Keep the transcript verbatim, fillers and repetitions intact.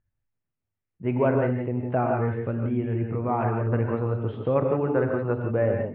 Riguarda il tentare, il fallire, riprovare, guardare cosa ha dato storto, guardare cosa ha dato bene.